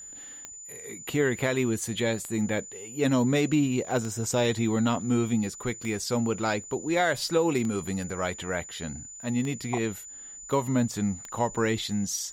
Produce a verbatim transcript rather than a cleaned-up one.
Ciara Kelly was suggesting that, you know, maybe as a society we're not moving as quickly as some would like, but we are slowly moving in the right direction. And you need to give governments and corporations